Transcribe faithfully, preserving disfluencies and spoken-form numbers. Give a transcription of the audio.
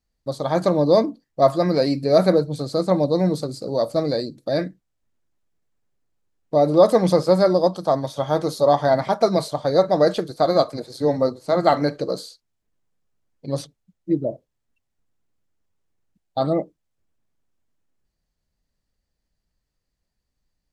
مسرحيات رمضان وافلام العيد، دلوقتي بقت مسلسلات رمضان ومسلسل وافلام العيد، فاهم؟ فدلوقتي المسلسلات هي اللي غطت على المسرحيات الصراحه، يعني حتى المسرحيات ما بقتش بتتعرض على التلفزيون، بقت بتتعرض على النت بس. المسرحيات كده يعني.